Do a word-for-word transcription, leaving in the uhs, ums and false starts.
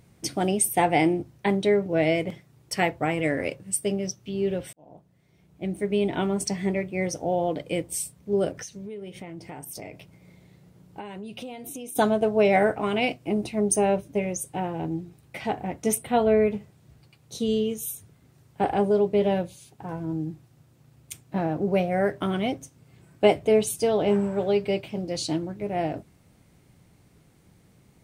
twenty-seven Underwood typewriter. This thing is beautiful. And for being almost one hundred years old, it looks really fantastic. Um, you can see some of the wear on it in terms of there's um, uh, discolored keys, a, a little bit of um, uh, wear on it, but they're still in really good condition. We're going to